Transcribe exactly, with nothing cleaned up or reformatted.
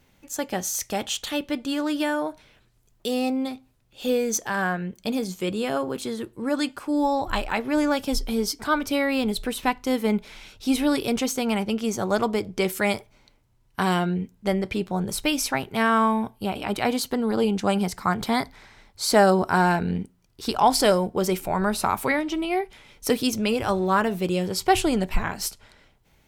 it's like a sketch type of dealio in his um in his video, which is really cool. I, I really like his his commentary and his perspective, and he's really interesting, and I think he's a little bit different um than the people in the space right now. Yeah, I, I just been really enjoying his content. So um he also was a former software engineer, so he's made a lot of videos, especially in the past,